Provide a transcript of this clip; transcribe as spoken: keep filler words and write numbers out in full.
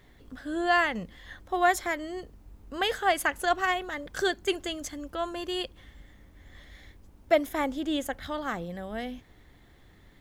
เพื่อนเพราะว่าฉันไม่เคยซักเสื้อผ้าให้มันคือจริงๆฉันก็ไม่ได้เป็นแฟนที่ดีสักเท่าไหร่นะเว้ย